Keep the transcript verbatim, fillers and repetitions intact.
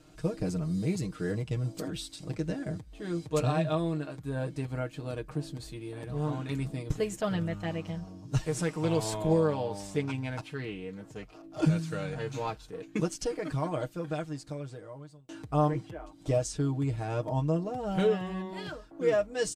Cook has an amazing career, and he came in first. Look at there. True, but I own the David Archuleta Christmas C D, and I don't oh. own anything. Please don't admit that again. It's like little oh. squirrels singing in a tree, and it's like, that's right. I've watched it. Let's take a caller. I feel bad for these callers. They're always on. Um, Great show. Guess who we have on the line? Who? We have Miss